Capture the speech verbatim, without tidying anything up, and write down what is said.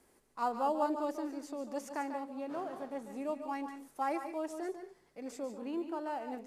Above one percent, it will show this kind of yellow. If it is zero point five percent, it will show green color, and if